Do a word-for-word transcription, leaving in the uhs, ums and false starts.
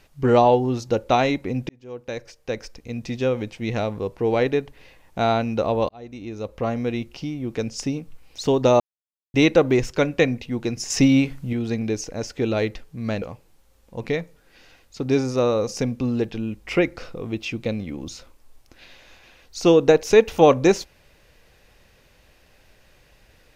browse the type integer, text text integer, which we have uh, provided, and our I D is a primary key, you can see. So the database content you can see using this SQLite menu. Okay, so this is a simple little trick which you can use. So that's it for this